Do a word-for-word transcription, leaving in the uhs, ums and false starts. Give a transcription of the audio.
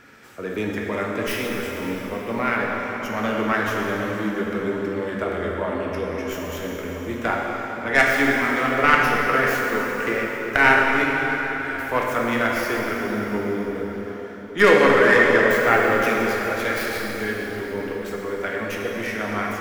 alle venti e quarantacinque, se non mi ricordo male. Insomma, noi domani ci vediamo il video per le ultime novità, perché qua ogni giorno ci sono sempre novità. Ragazzi, io vi mando un abbraccio, presto che è tardi, Forza Mira sempre comunque ovunque. Io vorrei che allo stadio la gente si facesse sentire di più contro questa proprietà che non ci capisce la mazza.